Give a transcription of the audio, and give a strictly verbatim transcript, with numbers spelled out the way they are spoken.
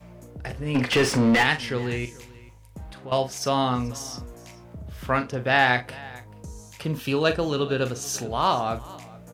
I think just naturally, twelve songs, front to back, can feel like a little bit of a slog.